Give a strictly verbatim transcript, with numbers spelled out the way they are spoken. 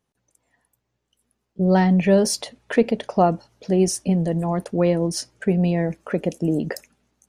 Llanrwst Cricket Club plays in the North Wales Premier Cricket League.